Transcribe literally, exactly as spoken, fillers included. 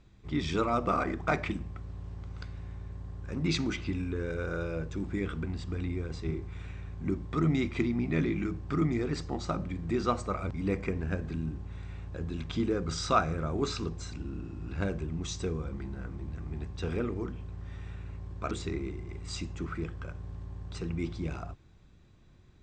كي الجرادة يبقى كلب. عنديش مشكل توفيق بالنسبة لي سي لو بروميي كريمينال اي لو بروميي ريسبونسابل دو ديزاستر. إلا كان هاد ال... هاد الكلاب الصاعرة وصلت لهذا المستوى من من من التغلغل، سي سي توفيق سلبيكية.